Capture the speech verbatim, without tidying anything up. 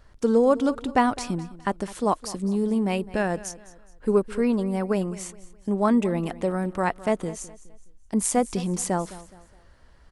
The Lord looked about him at the flocks of newly made birds, who were preening their wings and wondering at their own bright feathers, and said to himself,